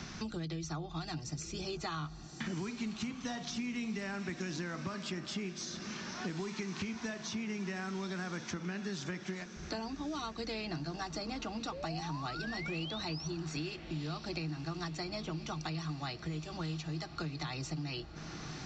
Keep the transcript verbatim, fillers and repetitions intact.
咁佢嘅對手可能實施欺詐。If we can keep that cheating down because they're a bunch of cheats, if we can keep that cheating down, we're going to have a tremendous victory. 特朗普話佢哋能夠壓制呢一種作弊嘅行為，因為佢哋都係騙子。如果佢哋能夠壓制呢一種作弊嘅行為，佢哋將會取得巨大嘅勝利。